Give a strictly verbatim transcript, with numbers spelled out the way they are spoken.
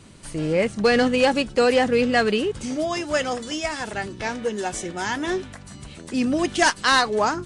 Así es. Buenos días, Victoria Ruiz Labrit. Muy buenos días, arrancando en la semana. Y mucha agua,